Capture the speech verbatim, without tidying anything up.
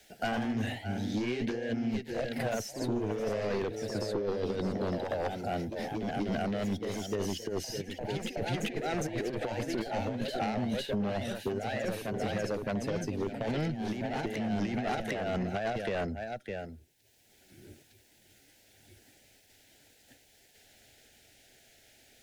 an jeden Podcast-Zuhörer, jede Podcast-Zuhörerin und auch an jeden anderen, der sich das YouTube ansieht und vielleicht sogar heute Abend noch live. Ganz, also ganz herzlich willkommen, den lieben Adrian. Hi Adrian. Hi Adrian.